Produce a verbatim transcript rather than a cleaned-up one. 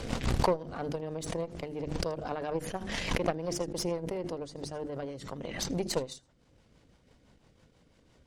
con Antonio Mestre, el director a la cabeza, que también es el presidente de todos los empresarios de Valle de Escombreras. Dicho eso,